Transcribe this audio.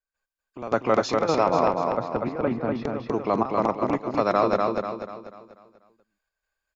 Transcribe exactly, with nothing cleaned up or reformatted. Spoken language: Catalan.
La Declaració de Davao establia la intenció de proclamar la República Federal d'Aràl.